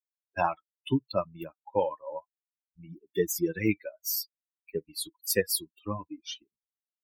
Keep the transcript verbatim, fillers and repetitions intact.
per tuta mia koro mi deziregas, ke vi sukcesu trovi ŝin.